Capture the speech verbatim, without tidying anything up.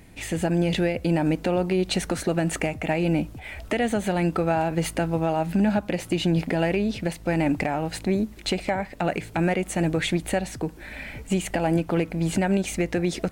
se zaměřuje i na mytologii československé krajiny. Tereza Zelenková vystavovala v mnoha prestižních galeriích ve Spojeném království, v Čechách, ale i v Americe nebo Švýcarsku. Získala několik významných světových